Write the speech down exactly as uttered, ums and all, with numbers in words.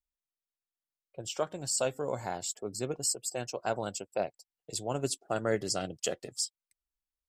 Constructing a cipher or hash to exhibit a substantial avalanche effect is one of its primary design objectives.